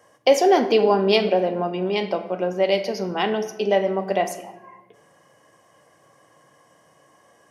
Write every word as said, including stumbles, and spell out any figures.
Es un antiguo miembro del movimiento por los derechos humanos y la democracia.